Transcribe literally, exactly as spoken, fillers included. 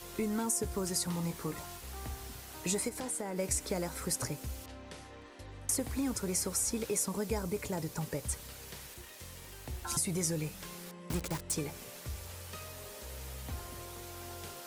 Une main se pose sur mon épaule. Je fais face à Alex qui a l'air frustré. Se plie entre les sourcils et son regard d'éclat de tempête. « Je suis désolé », déclare-t-il.